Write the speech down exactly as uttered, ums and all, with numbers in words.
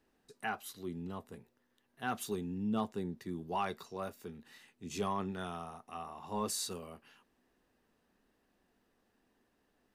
absolutely nothing. Absolutely nothing to Wyclef and John uh, uh, Huss or